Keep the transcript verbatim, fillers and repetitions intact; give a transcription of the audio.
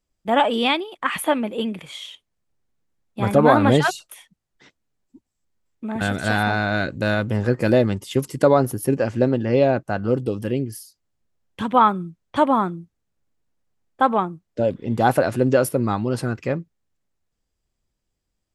ده رأيي يعني احسن من الانجليش. ما يعني طبعا مهما ماشي. شط ما أنا شفتش افلام. أنا ده من غير كلام، انت شفتي طبعا سلسلة افلام اللي هي بتاع لورد اوف ذا رينجز. طبعا طبعا طبعا. طيب انت عارفة الافلام دي اصلا معمولة سنة كام؟